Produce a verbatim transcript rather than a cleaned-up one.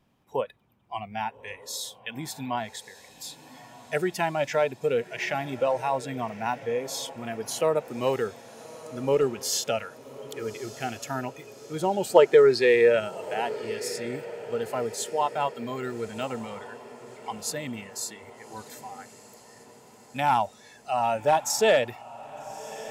put on a matte base, at least in my experience. Every time I tried to put a, a shiny bell housing on a matte base, when I would start up the motor, the motor would stutter. It would, it would kind of turn. It was almost like there was a, uh, a bad E S C, but if I would swap out the motor with another motor on the same E S C, it worked fine. Now, uh, that said,